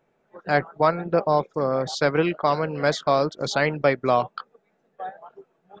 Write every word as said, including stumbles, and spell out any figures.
at one of uh, several common mess halls assigned by block.